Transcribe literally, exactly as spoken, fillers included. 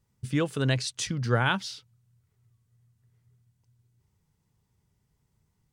feel for the next two drafts?